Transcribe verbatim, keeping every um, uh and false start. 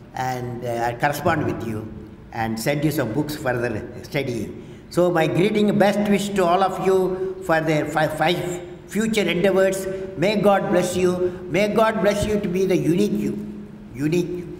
and uh, I correspond with you and send you some books for the studying. So my greeting, best wish to all of you for their five, five future endeavors. May God bless you. May God bless you to be the unique you. Unique you.